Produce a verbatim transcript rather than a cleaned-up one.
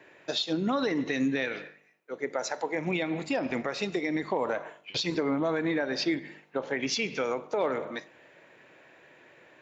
no de entender lo que pasa, porque es muy angustiante. Un paciente que mejora, yo siento que me va a venir a decir, lo felicito, doctor, me